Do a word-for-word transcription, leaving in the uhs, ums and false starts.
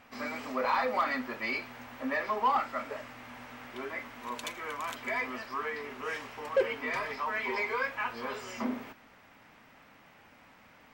What I want him to be, and then move on from there. Good. Well, thank you very much. Okay. It was very, very informative. Yeah, very helpful. Pretty good. Absolutely. Yes.